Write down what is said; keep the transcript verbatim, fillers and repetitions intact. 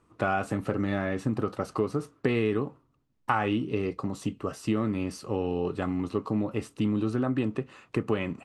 otras enfermedades, entre otras cosas, pero hay eh, como situaciones o llamémoslo como estímulos del ambiente que pueden